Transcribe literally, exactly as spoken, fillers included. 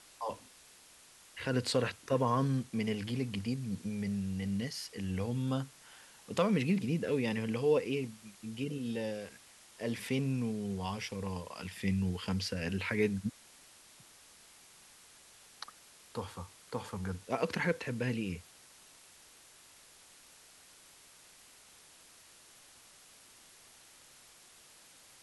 اه، خالد صالح طبعا من الجيل الجديد، من الناس اللي هم طبعا مش جيل جديد قوي يعني، اللي هو ايه، جيل آه، ألفين وعشرة ألفين وخمسة الحاجات دي. تحفة تحفة بجد. آه، اكتر حاجة بتحبها ليه ايه؟